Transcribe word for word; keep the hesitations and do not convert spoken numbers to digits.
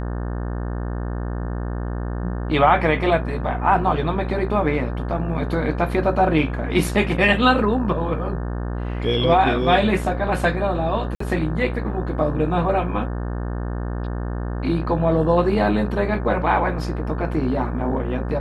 Y vas a creer que la tipa, ah, no, yo no me quiero ir todavía, esto está mu- esto- esta fiesta está rica. Y se queda en la rumba, weón. Qué Va, va y le loquera. saca la sangre a la otra, se le inyecta como que para durar unas horas más. Y como a los dos días le entrega el cuerpo, ah, bueno, sí te toca a ti, ya, me voy, ya, ya